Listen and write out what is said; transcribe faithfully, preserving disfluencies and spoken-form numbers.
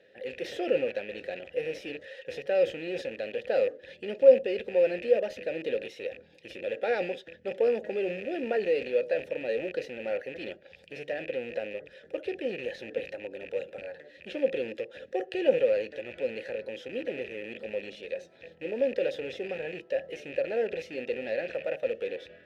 el Tesoro norteamericano, es decir, los Estados Unidos en tanto Estado, y nos pueden pedir como garantía básicamente lo que sea. Y si no les pagamos, nos podemos comer un buen balde de libertad en forma de buques en el mar argentino. Y se estarán preguntando, ¿por qué pedirías un préstamo que no puedes pagar? Y yo me pregunto, ¿por qué los drogadictos no pueden dejar de consumir en vez de vivir como lincheras? De momento, la solución más realista es internar al presidente en una granja para faloperos.